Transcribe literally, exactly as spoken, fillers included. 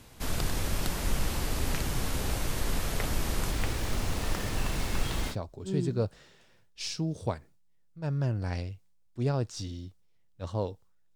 效果。所以这个舒缓，慢慢来，不要急，然后